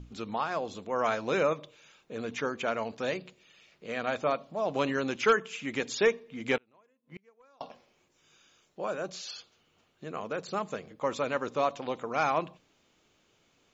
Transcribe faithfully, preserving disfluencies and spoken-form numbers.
of miles of where I lived in the church, I don't think. And I thought, well, when you're in the church, you get sick, you get anointed, you get well. Boy, that's, you know, that's something. Of course, I never thought to look around.